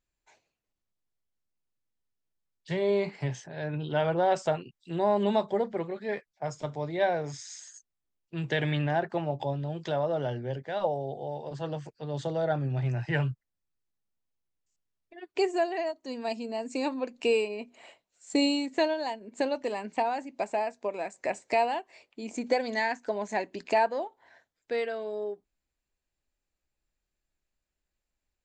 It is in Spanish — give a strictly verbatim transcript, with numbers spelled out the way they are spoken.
Sí, es, eh, la verdad hasta no, no me acuerdo, pero creo que hasta podías terminar como con un clavado a la alberca o, o, o solo, fu- o solo era mi imaginación. Creo que solo era tu imaginación porque sí, solo, lan- solo te lanzabas y pasabas por las cascadas y sí terminabas como salpicado, pero